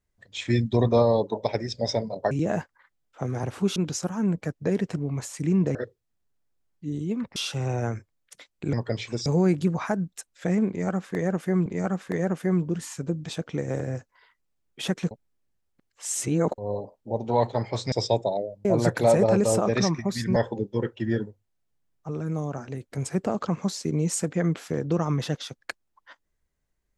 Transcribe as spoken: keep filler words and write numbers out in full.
كانش فيه الدور ده، الدور ده حديث مثلا او حاجه؟ ضيقة، فما عرفوش إن بصراحة إن كانت دايرة الممثلين ده يمكن مش- اللي ما كانش لسه. هو يجيبوا حد فاهم يعرف يعرف يعمل يعرف يعرف يعمل دور السادات بشكل بشكل سيء. آه، برضه اكرم حسني لسه ساطع يعني، قال لك كان لا ده ساعتها ده لسه ده أكرم ريسك كبير حسني. ما ياخد الدور الكبير ده. الله ينور عليك، كان ساعتها أكرم حسني لسه بيعمل في دور عم شكشك.